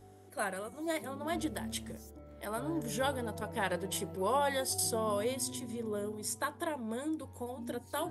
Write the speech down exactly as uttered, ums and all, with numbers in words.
Claro, ela não é, ela não é didática. Ela não joga na tua cara do tipo, olha só, este vilão está tramando contra tal